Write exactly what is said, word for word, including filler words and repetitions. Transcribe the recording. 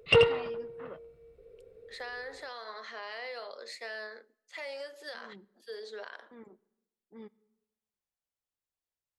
猜一个字。山上还有山，猜一个字啊，嗯、字是吧？嗯嗯。